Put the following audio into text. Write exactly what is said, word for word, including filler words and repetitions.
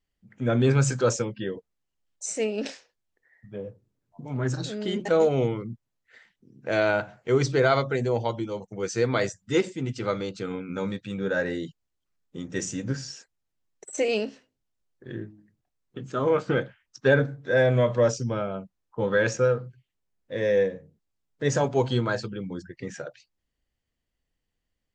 na mesma situação que eu. Sim. É. Bom, mas acho que Hum, então, ah, eu esperava aprender um hobby novo com você, mas definitivamente eu não, não me pendurarei em tecidos. sim. E- Então, espero, é, numa próxima conversa, é, pensar um pouquinho mais sobre música, quem sabe.